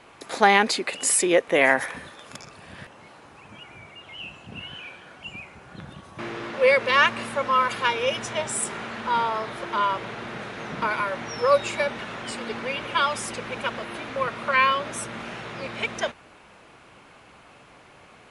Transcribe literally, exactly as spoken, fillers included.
plant. You can see it there. We're back from our hiatus of um, our, our road trip to the greenhouse to pick up a few more crowns. We picked up